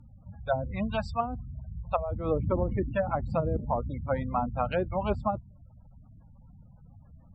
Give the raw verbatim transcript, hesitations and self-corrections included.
در این قسمت توجه داشته باشید که اکثر پارکینگ های این منطقه دو قسمت